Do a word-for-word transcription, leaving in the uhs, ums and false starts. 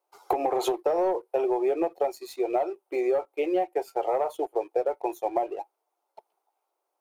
Como resultado, el gobierno transicional pidió a Kenia que cerrara su frontera con Somalia.